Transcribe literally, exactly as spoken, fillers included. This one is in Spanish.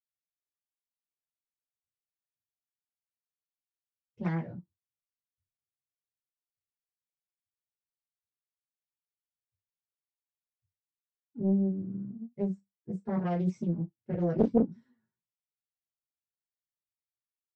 Claro. Mm, es, está rarísimo, pero bueno.